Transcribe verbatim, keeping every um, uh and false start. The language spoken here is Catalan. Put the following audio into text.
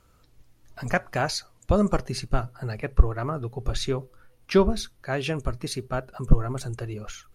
En cap cas poden participar en aquest programa d'ocupació joves que hagen participat en programes anteriors.